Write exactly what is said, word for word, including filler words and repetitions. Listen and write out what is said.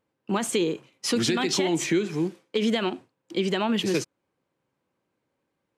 Moi, c'est ce vous qui m'inquiète. Vous êtes éco-anxieuse, vous ? Évidemment, évidemment, mais je me...